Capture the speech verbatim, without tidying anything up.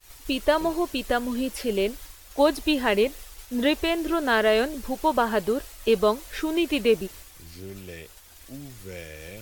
পিতামহ পিতামহী ছিলেন কোচবিহারের নৃপেন্দ্র নারায়ণ ভূপ বাহাদুর এবং সুনীতি দেবী।